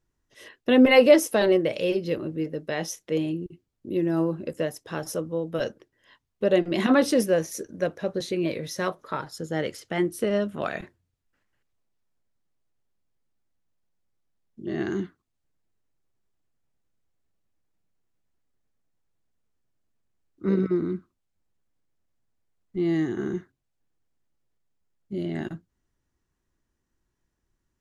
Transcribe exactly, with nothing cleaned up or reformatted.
But I mean, I guess finding the agent would be the best thing, you know, if that's possible. But but I mean, how much does the the publishing it yourself cost? Is that expensive or yeah. Hmm. Yeah. Yeah.